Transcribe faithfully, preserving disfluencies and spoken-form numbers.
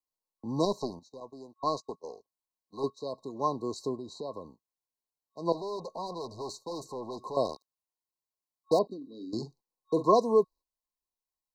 Nothing shall be impossible. Luke chapter one, verse thirty-seven. And the Lord honored his faithful request. Secondly, the brother of